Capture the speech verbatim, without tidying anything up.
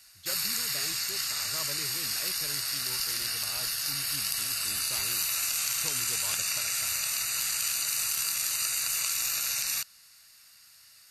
جب بھی میں بینک سے تازہ بنے ہوئے نئے کرنسی نوٹ لینے کے بعد ان کی بو سونگتا ہوں تو مجھے بہت اچھا لگتا ہے۔